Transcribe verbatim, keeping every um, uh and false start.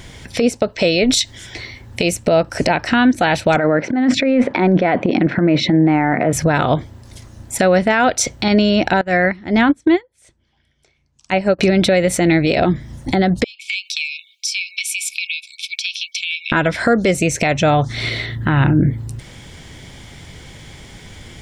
Facebook page, facebook.com slash Waterworks Ministries, and get the information there as well. So without any other announcements, I hope you enjoy this interview. And a big thank you to Missy Schoonover for taking time out of her busy schedule um,